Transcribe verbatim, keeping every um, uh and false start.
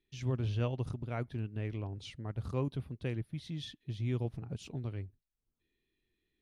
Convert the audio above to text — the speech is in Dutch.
Televisies worden zelden gebruikt in het Nederlands, maar de grootte van televisies is hierop een uitzondering.